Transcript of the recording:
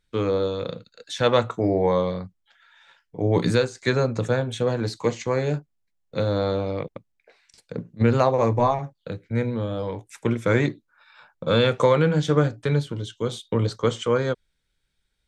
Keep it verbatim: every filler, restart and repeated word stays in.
شبك و... وإزاز كده، أنت فاهم، شبه الاسكواش شوية. آه، بنلعب أربعة اتنين آه، في كل فريق. آه، قوانينها شبه التنس والسكواش والسكواش شوية.